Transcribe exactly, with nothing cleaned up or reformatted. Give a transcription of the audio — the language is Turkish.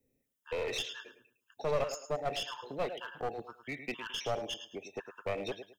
e, işte, bu kadar aslında her şey ortadayken ortada büyük bir iş varmış gösterir bence.